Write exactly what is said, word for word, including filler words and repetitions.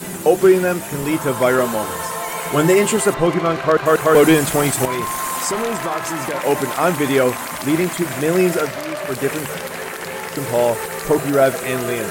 Opening them can lead to viral moments. When the interest of Pokemon card card card exploded in twenty twenty, some of these boxes got opened on video, leading to millions of views for different Paul, Pokérev, and Liam.